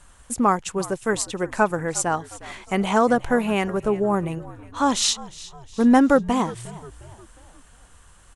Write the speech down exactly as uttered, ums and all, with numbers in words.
March was the first to recover herself and held up her hand with a warning. "Hush! Remember Beth."